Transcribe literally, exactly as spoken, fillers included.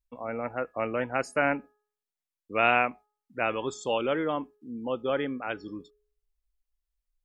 آنلاین هستند و در واقع سوالاری رو هم ما داریم از روز